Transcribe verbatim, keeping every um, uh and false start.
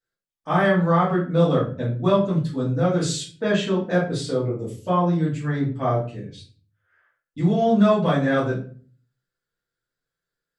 I am Robert Miller, and welcome to another special episode of the Follow Your Dream podcast. You all know by now that